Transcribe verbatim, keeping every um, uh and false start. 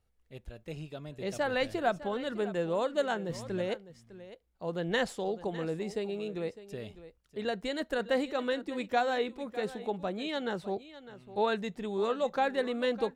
Estratégicamente. Esa leche la pone el vendedor de la Nestlé, o de Nestle, como le dicen en inglés. Sí. Y la tiene estratégicamente ubicada ahí porque su compañía Nestle o el distribuidor local de alimentos